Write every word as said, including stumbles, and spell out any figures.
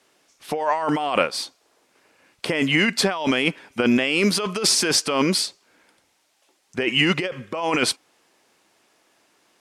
for armadas. Can you tell me the names of the systems that you get bonus